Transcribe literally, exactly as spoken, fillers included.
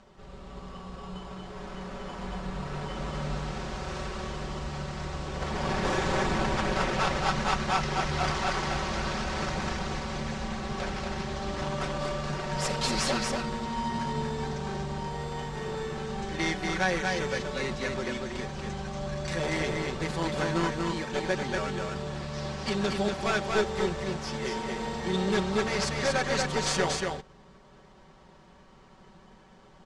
C'est qui ça, ça? Les vrais chevaliers diaboliques, créés pour défendre l'Empire de Babylone. Ils ne font pas preuve d'aucune pitié. Ils ne connaissent que la destruction.